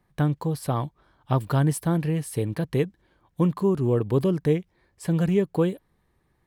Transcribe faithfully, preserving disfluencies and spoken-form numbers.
ᱛᱟᱝᱠᱚ ᱥᱟᱣ ᱟᱯᱷᱜᱟᱱᱤᱥᱛᱟᱱ ᱨᱮ ᱥᱮᱱ ᱠᱟᱛᱮᱫ ᱩᱱᱠᱩ ᱨᱩᱣᱟᱹᱲ ᱵᱚᱫᱚᱞ ᱛᱮ ᱥᱟᱸᱜᱷᱟᱨᱤᱭᱟᱹ ᱠᱚᱭ